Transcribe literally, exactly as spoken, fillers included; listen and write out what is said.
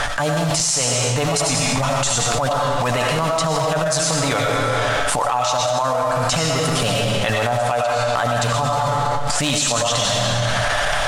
I mean to say, they must be brought to the point where they cannot tell the heavens from the earth. For I shall tomorrow contend with the king, and when I fight, I mean to conquer. Please to understand.